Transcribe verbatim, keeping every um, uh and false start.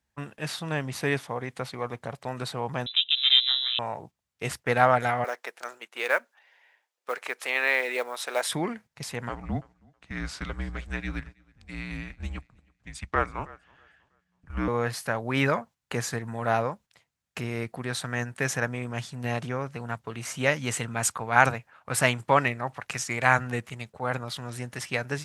Mm, es una de mis series favoritas, igual de cartoon de ese momento. No esperaba la hora que transmitieran, porque tiene, digamos, el azul, que se llama Blue, que es el amigo imaginario del eh, niño principal, ¿no? Luego está Guido, que es el morado, que curiosamente es el amigo imaginario de una policía y es el más cobarde. O sea, impone, ¿no? Porque es grande, tiene cuernos, unos dientes gigantes